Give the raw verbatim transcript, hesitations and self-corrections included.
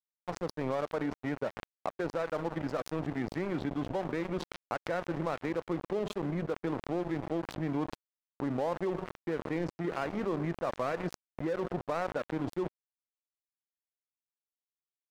Nossa Senhora Aparecida. Apesar da mobilização de vizinhos e dos bombeiros, a casa de madeira foi consumida pelo fogo em poucos minutos. O imóvel pertence a Ironi Tavares e era ocupada pelo seu